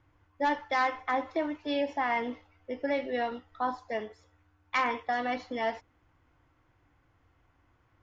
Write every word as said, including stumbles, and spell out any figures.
Note that activities and equilibrium constants are n-dimensionless.